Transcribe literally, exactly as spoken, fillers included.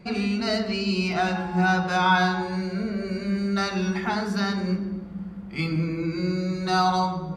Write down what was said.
الذي أذهب عنا الحزن إن رب